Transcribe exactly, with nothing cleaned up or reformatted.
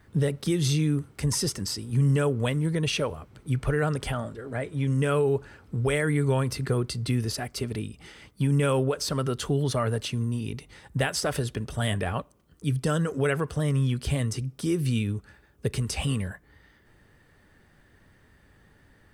that gives you consistency. You know when you're going to show up. You put it on the calendar, right? You know where you're going to go to do this activity. You know what some of the tools are that you need. That stuff has been planned out. You've done whatever planning you can to give you the container.